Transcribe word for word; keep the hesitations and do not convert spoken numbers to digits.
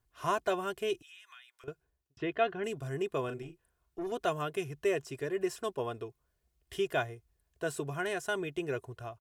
हा तव्हां खे ईएमआई बि जेका घणी भरणी पवंदी उहो तव्हां खे हिते अची करे ॾिसणो पवंदो। ठीक आहे त सुभाणे असां मीटिंग रखूं था।